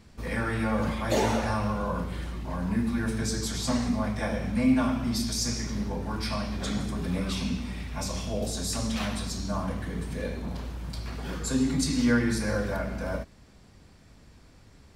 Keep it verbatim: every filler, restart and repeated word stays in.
area or hydropower or, or nuclear physics or something like that. It may not be specifically what we're trying to do for the nation as a whole, so sometimes it's not a good fit. So you can see the areas there that, that